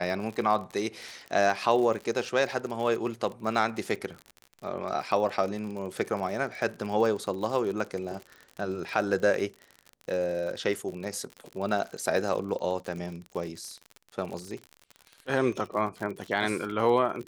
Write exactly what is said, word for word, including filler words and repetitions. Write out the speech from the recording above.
يعني ممكن اقعد ايه احور كده شويه لحد ما هو يقول طب ما انا عندي فكره، احور حوالين فكره معينه لحد ما هو يوصل لها ويقول لك ال- الحل ده ايه آه شايفه مناسب، وانا ساعتها اقول له اه تمام كويس. فاهم قصدي؟ فهمتك اه فهمتك يعني بس اللي هو انت